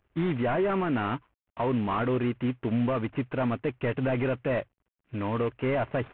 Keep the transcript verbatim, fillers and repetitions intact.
ಈ ವ್ಯಾಯಾಮನ ಅವನ್ ಮಾಡೋ ರೀತಿ ತುಂಬಾ ವಿಚಿತ್ರ ಮತ್ತೆ ಕೆಟ್ಟದಾಗಿರತ್ತೆ, ನೋಡೋಕೆ ಅಸಹ್ಯ.